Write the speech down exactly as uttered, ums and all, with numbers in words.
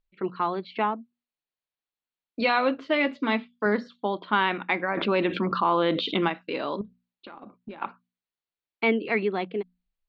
from college job? Yeah, I would say it's my first full-time. I graduated from college in my field job. Yeah. And are you liking it?